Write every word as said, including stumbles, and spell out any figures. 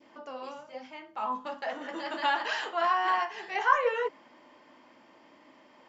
is your hand powered